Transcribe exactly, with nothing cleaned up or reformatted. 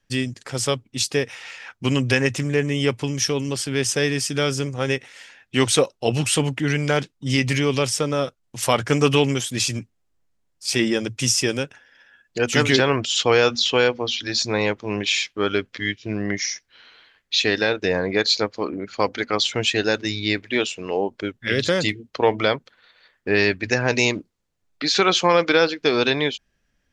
kasap işte bunun denetimlerinin yapılmış olması vesairesi lazım. Hani yoksa abuk sabuk ürünler yediriyorlar sana, farkında da olmuyorsun işin şey yanı, pis yanı. Ya tabii Çünkü canım, soya soya fasulyesinden yapılmış böyle büyütülmüş şeyler de, yani gerçekten fa- fabrikasyon şeyler de yiyebiliyorsun. O bir, bir evet, evet. ciddi bir problem. Ee, bir de hani bir süre sonra birazcık da öğreniyorsun.